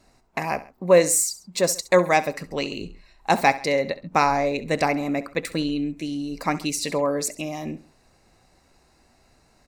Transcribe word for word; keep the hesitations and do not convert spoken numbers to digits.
uh, was just irrevocably affected by the dynamic between the conquistadors and